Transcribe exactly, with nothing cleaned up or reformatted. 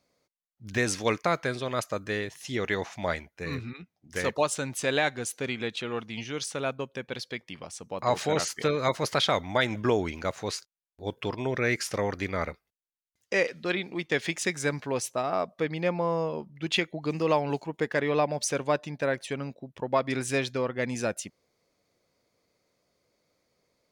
dezvoltate în zona asta de theory of mind. De, mm-hmm. de... Să poată să înțeleagă stările celor din jur, să le adopte perspectiva. Să poată a, fost, a fost așa, mind-blowing, a fost o turnură extraordinară. E, Dorin, uite, fix exemplul ăsta pe mine mă duce cu gândul la un lucru pe care eu l-am observat interacționând cu probabil zeci de organizații.